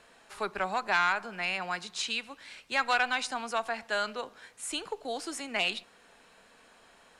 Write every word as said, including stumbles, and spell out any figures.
foi prorrogado, né, é um aditivo, e agora nós estamos ofertando cinco cursos inéditos.